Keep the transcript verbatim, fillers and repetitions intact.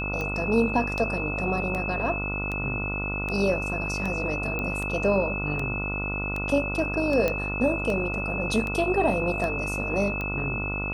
えーと、民泊とかに泊まりながら家を探し始めたんですけど、うん、結局何軒見たかなじゅっけんぐらい見たんですよね、